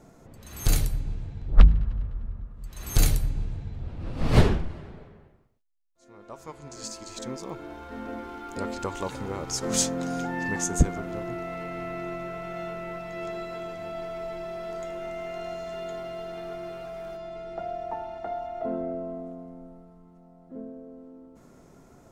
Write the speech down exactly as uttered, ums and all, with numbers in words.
Laufen wir auch in die richtige Richtung so? Ja, okay, doch, laufen wir, alles gut. Ich merke es jetzt selber, glaube ich.